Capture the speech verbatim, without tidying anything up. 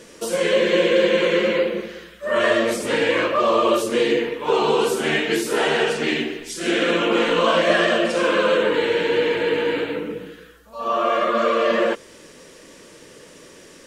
Sing, friends may oppose me, foes may beset me, still will I enter in.